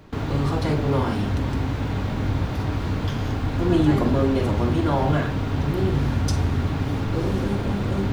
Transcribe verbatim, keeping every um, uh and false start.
เออเข้าใจกูหน่อยก็มีอยู่กับมึงเนี่ยสองคนพี่น้องอ่ะ